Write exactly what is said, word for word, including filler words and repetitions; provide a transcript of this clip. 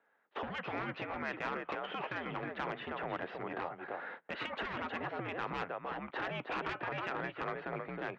서울중앙지검에 대한 특수수색 영장을 신청을 했습니다. 신청을 하긴 했습니다만 검찰이 받아들이지 않을 가능성이 굉장히